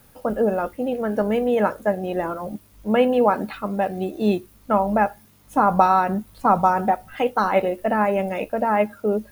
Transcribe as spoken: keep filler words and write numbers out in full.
คนอื่นแล้วพี่นิดมันจะไม่มีหลังจากนี้แล้วน้องไม่มีวันทำแบบนี้อีกน้องแบบสาบานสาบานแบบให้ตายเลยก็ได้ยังไงก็ได้คือ